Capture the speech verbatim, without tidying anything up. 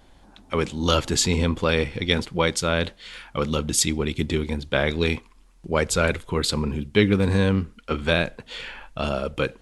I would love to see him play against Whiteside. I would love to see what he could do against Bagley. Whiteside, of course, someone who's bigger than him, a vet, uh, but